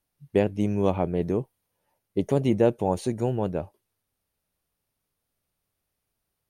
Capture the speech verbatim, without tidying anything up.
Berdimuhamedow est candidat pour un second mandat.